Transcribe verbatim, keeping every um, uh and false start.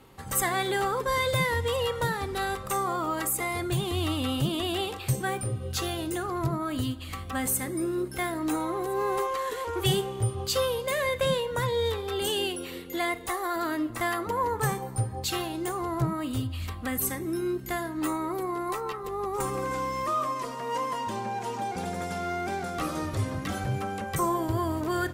వసంతము విచ్చినది మల్లి లతాంతము వచ్చెనోయి వసంతము పువ్వు